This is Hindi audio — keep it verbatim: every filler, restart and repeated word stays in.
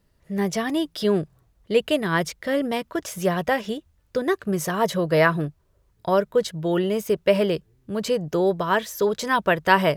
न जाने क्यों, लेकिन आजकल मैं कुछ ज़्यादा ही तुनकमिज़ाज हो गया हूँ और कुछ बोलने से पहले मुझे दो बार सोचना पड़ता है।